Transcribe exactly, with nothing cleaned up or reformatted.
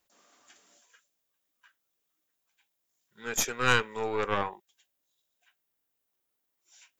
начинаем новый раунд